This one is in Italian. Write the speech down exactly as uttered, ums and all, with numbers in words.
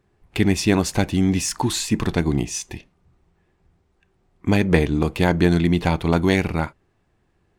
che ne siano stati indiscussi protagonisti. Ma è bello che abbiano limitato la guerra